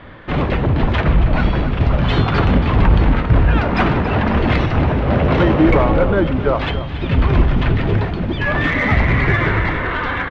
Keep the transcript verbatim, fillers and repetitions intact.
Maybe I'm not you,